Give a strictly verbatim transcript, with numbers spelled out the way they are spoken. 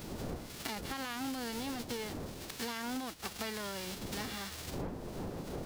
แต่ถ้าล้างมือนี่มันจะล้างหมดออกไปเลยนะคะ